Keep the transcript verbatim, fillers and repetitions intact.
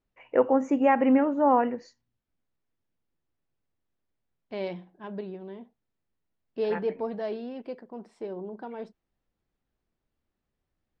eu consegui abrir meus olhos. É, abriu, né? E aí Abri. depois daí, o que que aconteceu? Nunca mais.